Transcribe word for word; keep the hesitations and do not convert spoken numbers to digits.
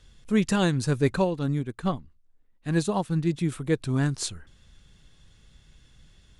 Three times have they called on you to come, and as often did you forget to answer.